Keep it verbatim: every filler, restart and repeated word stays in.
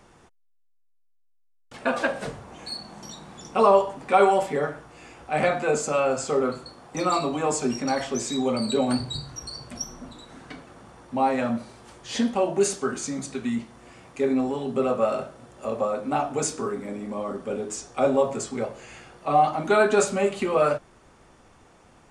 Hello, Guy Wolf here. I have this uh, sort of in on the wheel so you can actually see what I'm doing. My um, Shimpo whisper seems to be getting a little bit of a, of a not whispering anymore, but it's, I love this wheel. Uh, I'm going to just make you a